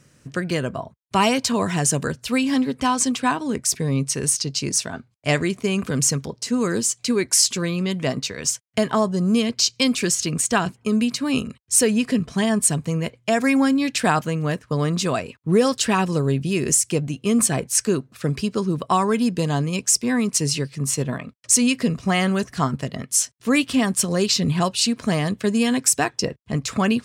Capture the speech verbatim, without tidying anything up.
Forgettable. Viator has over three hundred thousand travel experiences to choose from. Everything from simple tours to extreme adventures and all the niche, interesting stuff in between. So you can plan something that everyone you're traveling with will enjoy. Real traveler reviews give the inside scoop from people who've already been on the experiences you're considering. So you can plan with confidence. Free cancellation helps you plan for the unexpected. And twenty-four